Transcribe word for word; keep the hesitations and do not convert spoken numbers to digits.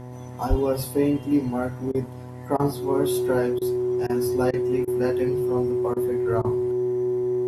I was faintly marked with transverse stripes and slightly flattened from the perfect round.